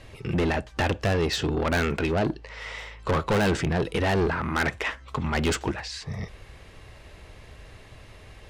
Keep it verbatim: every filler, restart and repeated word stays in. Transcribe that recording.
de la tarta de su gran rival. Coca-Cola al final era la marca, con mayúsculas.